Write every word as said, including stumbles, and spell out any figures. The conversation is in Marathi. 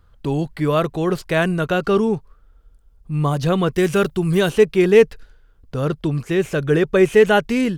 तो क्यू.आर. कोड स्कॅन नका करू. माझ्या मते जर तुम्ही असे केलेत, तर तुमचे सगळे पैसे जातील.